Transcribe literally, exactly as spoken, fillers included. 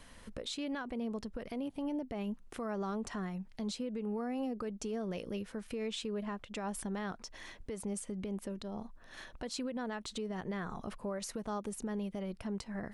But she had not been able to put anything in the bank for a long time, and she had been worrying a good deal lately for fear she would have to draw some out. Business had been so dull. But she would not have to do that now, of course, with all this money that had come to her.